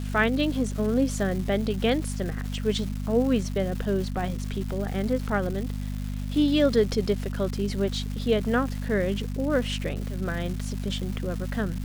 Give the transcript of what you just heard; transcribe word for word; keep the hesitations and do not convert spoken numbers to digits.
finding his only son bent against a match which had always been opposed by his people and his parliament, he yielded to difficulties which he had not courage or strength of mind sufficient to overcome.